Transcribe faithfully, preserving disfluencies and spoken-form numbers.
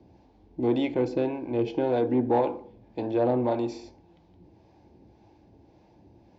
Verde Crescent National Library Board and Jalan Manis